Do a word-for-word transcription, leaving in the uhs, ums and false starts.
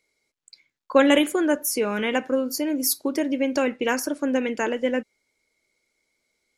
Con la rifondazione, la produzione di scooter diventò il pilastro fondamentale dell'azienda.